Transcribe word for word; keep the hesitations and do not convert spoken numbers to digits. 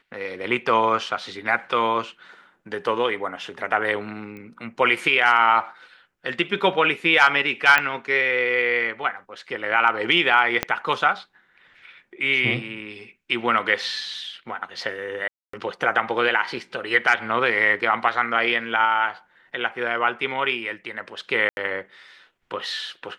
eh, delitos, asesinatos, de todo. Y bueno, se trata de un, un policía, el típico policía americano que, bueno, pues que le da la bebida y estas cosas. Y, sí. y bueno, que es, bueno, que se pues trata un poco de las historietas, ¿no? De que van pasando ahí en las, en la ciudad de Baltimore, y él tiene pues que, pues, pues